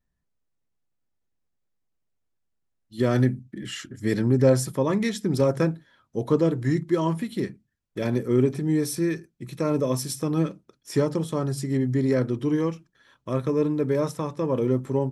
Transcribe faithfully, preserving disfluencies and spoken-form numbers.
Yani şu- verimli dersi falan geçtim. Zaten o kadar büyük bir amfi ki. Yani öğretim üyesi iki tane de asistanı tiyatro sahnesi gibi bir yerde duruyor. Arkalarında beyaz tahta var. Öyle